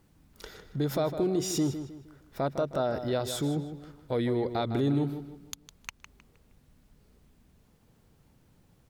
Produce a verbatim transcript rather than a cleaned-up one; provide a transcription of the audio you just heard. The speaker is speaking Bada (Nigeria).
Befakun isi fatata yasu oyo ablinu.